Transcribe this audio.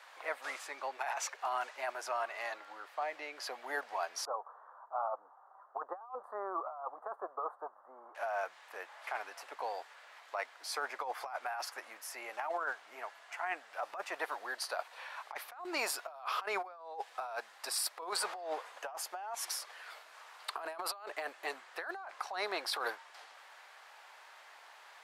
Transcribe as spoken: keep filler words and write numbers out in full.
every single mask on Amazon, and we're finding some weird ones. So um, we're down to, uh, we tested most of the, uh, the kind of the typical like surgical flat mask that you'd see, and now we're, you know, trying a bunch of different weird stuff. I found these uh, Honeywell uh, disposable dust masks on Amazon, and, and they're not claiming sort of